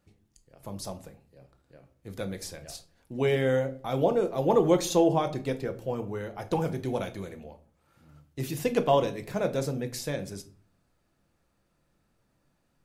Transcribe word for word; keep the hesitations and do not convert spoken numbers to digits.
yeah. from something. Yeah, yeah. If that makes sense. Yeah. Where I want to I want to work so hard to get to a point where I don't have to do what I do anymore. Mm. If you think about it, it kind of doesn't make sense. It's,